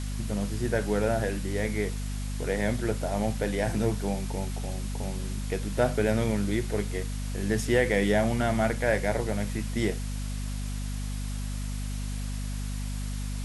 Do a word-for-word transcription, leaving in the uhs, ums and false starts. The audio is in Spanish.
No sé si te acuerdas el día que, por ejemplo, estábamos peleando con, con, con, con que tú estabas peleando con Luis porque él decía que había una marca de carro que no existía.